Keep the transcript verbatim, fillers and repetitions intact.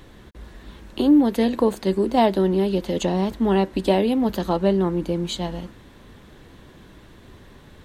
این مدل گفتگو در دنیای تجارت مربیگری متقابل نامیده می‌شود.